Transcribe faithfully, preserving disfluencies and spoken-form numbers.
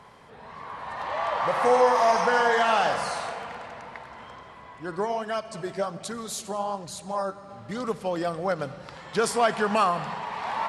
Before our very eyes, you're growing up to become two strong, smart, beautiful young women, just like your mom.